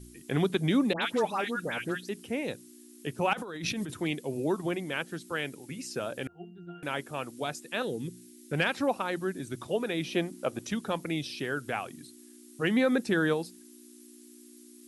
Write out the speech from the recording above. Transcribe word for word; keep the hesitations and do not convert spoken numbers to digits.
And with the new natural hybrid mattress, it can. A collaboration between award-winning mattress brand Leesa and home design icon West Elm, the Natural Hybrid is the culmination of the two companies' shared values: premium materials,